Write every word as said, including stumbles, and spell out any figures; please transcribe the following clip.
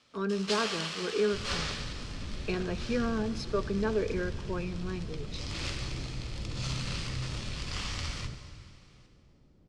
Onondaga were Iroquois, and the Hurons spoke another Iroquoian language.